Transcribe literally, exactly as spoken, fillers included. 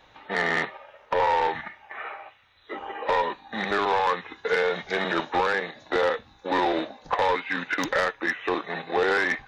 mm, um, uh, neurons and in your brain that will cause you to act a certain way